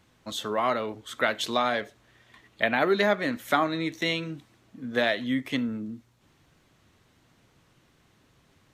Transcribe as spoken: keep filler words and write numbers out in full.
on Serato Scratch Live, and I really haven't found anything that you can